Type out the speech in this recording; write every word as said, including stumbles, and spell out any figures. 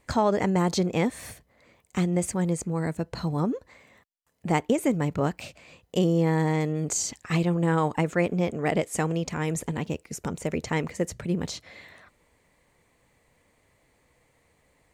called Imagine If, and this one is more of a poem that is in my book. And I don't know, I've written it and read it so many times, and I get goosebumps every time because it's pretty much